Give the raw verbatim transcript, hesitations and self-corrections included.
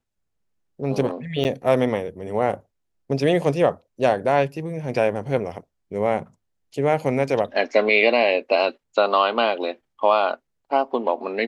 มันจะแบบไม่มีอะไรใหม่ๆหมายถึงว่ามันจะไม่มีคนที่แบบอยากได้ที่พึ่งทางใจมาเพิ่มหรอครับหรือว่าคิดว่าคนน่าจะแบบอาจจะมีก็ได้แต่อาจจะน้อยมากเลยเพราะว่าถ้าคุณบอกมันไม่